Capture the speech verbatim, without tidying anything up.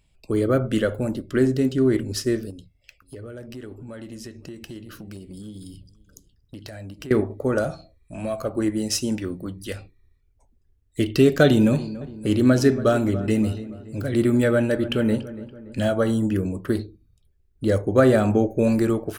we yababbirako nti Pulezidenti Yoweri Museveni yabalagira okumaliriza etteeka erifuga ebiyiiye litandike okukola mu mwaka gw'ebyensimbi ogujja. Etteeka lino erimaze ebbanga eddene nga lirumya bannabitone n'abayimbi omutwe lya kubayamba okwongera okufu